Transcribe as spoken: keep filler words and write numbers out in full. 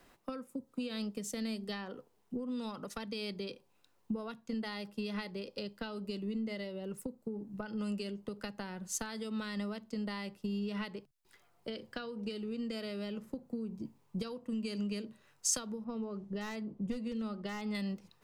hol fukkiyanke Sénégal ɓurnoɗo fadede bo wattindaki yahade e kawgel winderewel fukku bannongel to Qatar. Sadio Mane wattindaki yahade e kawgel winderewel fukku jawtungel ngel sabu homo ga jogino gañande.